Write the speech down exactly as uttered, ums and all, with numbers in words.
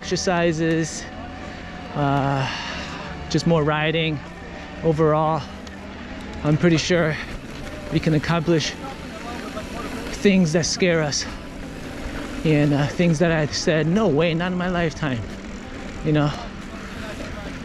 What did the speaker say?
exercises, uh, just more riding. Overall, I'm pretty sure we can accomplish things that scare us, and uh, things that I said, no way, not in my lifetime, you know.